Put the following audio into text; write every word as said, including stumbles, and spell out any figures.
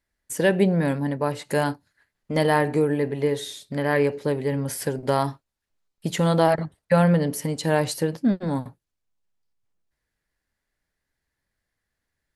Sıra bilmiyorum hani başka neler görülebilir, neler yapılabilir Mısır'da. Hiç ona dair görmedim. Sen hiç araştırdın mı?